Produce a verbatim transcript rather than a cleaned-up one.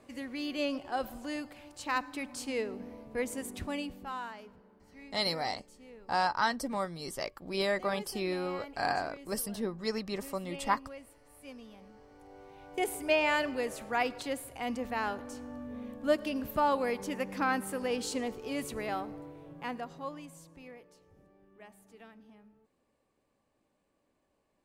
The reading of Luke chapter two, verses twenty-five through Anyway, uh, on to more music. We are going to uh, listen to a really beautiful new track. Was Simeon. This man was righteous and devout, looking forward to the consolation of Israel, and the Holy Spirit rested on him.